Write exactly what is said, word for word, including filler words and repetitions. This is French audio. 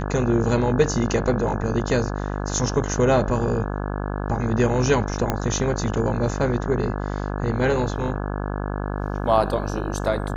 quelqu'un de vraiment bête, il est capable de remplir des cases. Ça change quoi que je sois là, à part, euh, par me déranger. En plus, je dois rentrer chez moi, tu sais que je dois voir ma femme et tout, elle est, elle est malade en ce moment. Bon, attends, je, je t'arrête tout